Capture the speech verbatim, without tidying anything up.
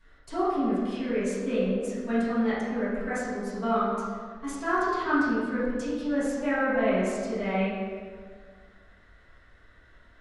Talking of curious things, went on that irrepressible savant, I started hunting for a particular Scarabaeus today.